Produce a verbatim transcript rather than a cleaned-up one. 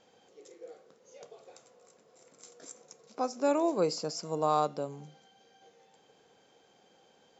поздоровайся с владом